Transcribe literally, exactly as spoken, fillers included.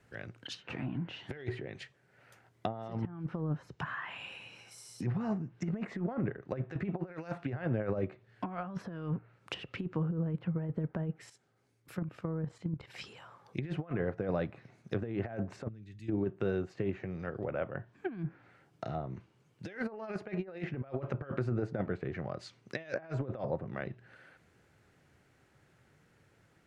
Strange. Very strange. Um, it's a town full of spies. Well, it makes you wonder. Like, the people that are left behind there, like... Or also just people who like to ride their bikes from forest into field. You just wonder if they're, like... If they had something to do with the station or whatever. Hmm. Um, there's a lot of speculation about what the purpose of this number station was. As with all of them, right?